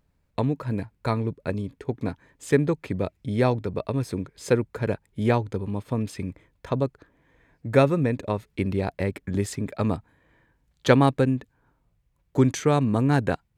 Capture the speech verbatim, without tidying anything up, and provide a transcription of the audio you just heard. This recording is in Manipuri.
ꯑꯃꯨꯛ ꯍꯟꯅ ꯀꯥꯡꯂꯨꯞ ꯑꯅꯤ ꯊꯣꯛꯅ ꯁꯦꯝꯗꯣꯛꯈꯤꯕ ꯌꯥꯎꯗꯕ ꯑꯃꯁꯨꯡ ꯁꯔꯨꯛ ꯈꯔ ꯌꯥꯎꯗꯕ ꯃꯐꯝꯁꯤꯡ ꯊꯕꯛ ꯒꯚꯔꯃꯦꯟꯠ ꯑꯣꯐ ꯏꯟꯗꯤꯌꯥ ꯑꯦꯛ ꯂꯤꯁꯤꯡ ꯑꯃ ꯆꯃꯥꯄꯟ ꯀꯨꯟꯊ꯭ꯔꯥ ꯃꯉꯥꯗ